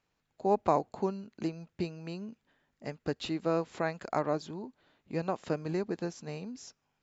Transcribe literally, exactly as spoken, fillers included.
Kuo Pao Kun Lim Pin Min and Percival Frank Aroozoo you are not familiar with these names